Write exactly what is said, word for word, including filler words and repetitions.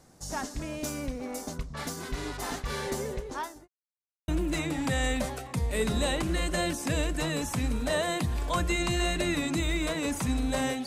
Got me. Diller, eller ne derse desinler, o dilleri niye yesinler?